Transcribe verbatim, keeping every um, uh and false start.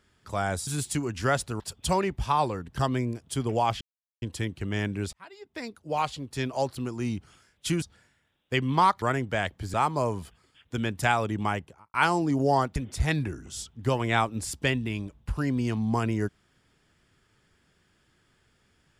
class. This is to address the Tony Pollard coming to the Washington Commanders. How do you think Washington ultimately choose? They mock running back position. I'm of the mentality, Mike, I only want contenders going out and spending premium money or